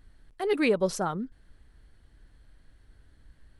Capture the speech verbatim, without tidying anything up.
An agreeable sum.